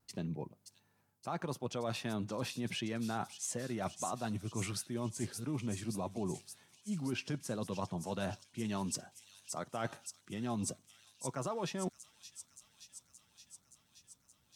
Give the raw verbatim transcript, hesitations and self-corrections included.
ten ból. Tak rozpoczęła się dość nieprzyjemna seria badań wykorzystujących różne źródła bólu. Igły, szczypce, lodowatą wodę, pieniądze. Tak, tak, pieniądze. Okazało się,